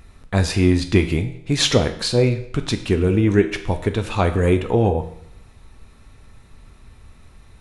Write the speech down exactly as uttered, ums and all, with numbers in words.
As he is digging, he strikes a particularly rich pocket of high-grade ore.